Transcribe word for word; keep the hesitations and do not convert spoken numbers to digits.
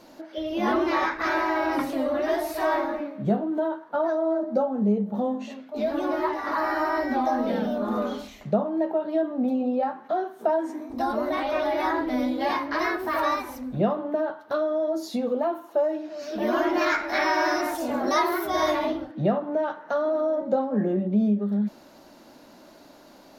Il y en a un sur le sol. Il y en a un dans les branches. Il y en a un dans les branches. Dans l'aquarium, il y a un phasme. Dans l'aquarium, il y a un phasme. Il y en a un sur la feuille. Il y en a un sur la feuille. Il y en a un dans le livre.